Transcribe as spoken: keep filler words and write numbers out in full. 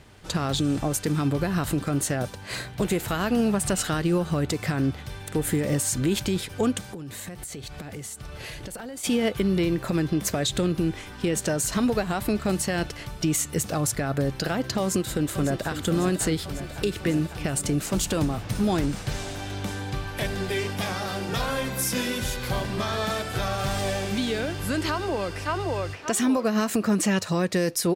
aus dem Hamburger Hafenkonzert. Und wir fragen, was das Radio heute kann, wofür es wichtig und unverzichtbar ist. Das alles hier in den kommenden zwei Stunden. Hier ist das Hamburger Hafenkonzert. Dies ist Ausgabe dreitausendfünfhundertachtundneunzig. Ich bin Kerstin von Stürmer. Moin. N D R neunzig Komma drei. Wir sind Hamburg. Hamburg. Das Hamburger Hafenkonzert heute zu